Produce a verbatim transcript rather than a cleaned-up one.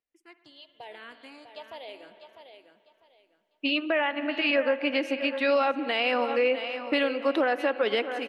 इसमें टीम बढ़ाते हैं, कैसा रहेगा कैसा रहेगा कैसा रहेगा टीम बढ़ाने में तो ये होगा कि जैसे कि जो अब नए होंगे फिर उनको थोड़ा सा प्रोजेक्ट